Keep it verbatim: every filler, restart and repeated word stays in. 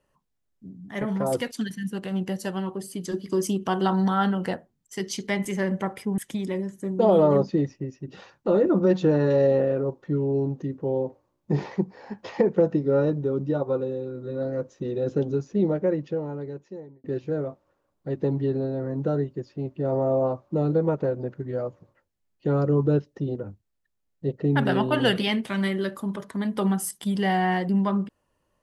Ero uno Peccato. schiaccio nel senso che mi piacevano questi giochi così, palla a mano, che se ci pensi sembra più maschile che No, no, no, femminile. sì, sì, sì. No, io invece ero più un tipo che praticamente odiava le, le ragazzine, nel senso sì, magari c'era una ragazzina che mi piaceva ai tempi delle elementari che si chiamava, no, alle materne più che altro, si chiamava Robertina e Vabbè, ma quello quindi rientra nel comportamento maschile di un bambino.